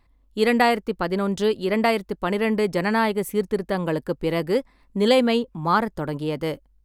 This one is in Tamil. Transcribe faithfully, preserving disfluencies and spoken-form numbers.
இரண்டாயிரத்தி பதினொன்று -இரண்டாயிரத்தி பன்னிரண்டு ஜனநாயக சீர்திருத்தங்களுக்குப் பிறகு நிலைமை மாறத் தொடங்கியது.